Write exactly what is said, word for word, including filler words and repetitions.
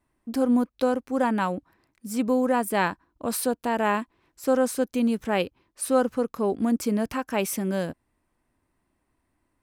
धर्मोत्तर पुराणआव, जिबौ राजा अश्वतारा सरस्वतीनिफ्राय स्वरफोरखौ मोनथिनो थाखाय सोङो।